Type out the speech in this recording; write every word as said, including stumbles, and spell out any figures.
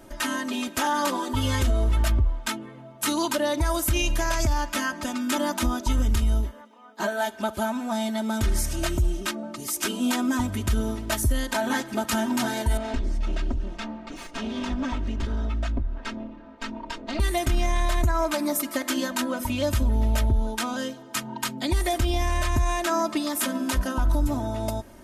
Anita Onio. Tu brenya usika ya tapemera koji wenyo. I like my palm wine and my whiskey. Whiskey and my pito. I said I like my palm wine and my whiskey. Whiskey and my pito. Anya debia na obenya sikati ya buwa fiefu boy. Anya debia na obenya sameka wakomo.